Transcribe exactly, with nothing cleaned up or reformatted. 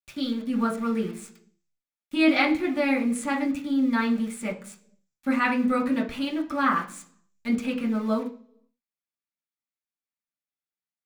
he was released. He had entered there in seventeen ninety-six for having broken a pane of glass and taken a loaf